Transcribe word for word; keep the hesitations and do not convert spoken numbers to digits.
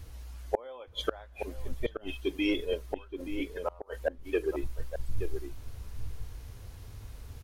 Oil extraction continues to be an important economic activity.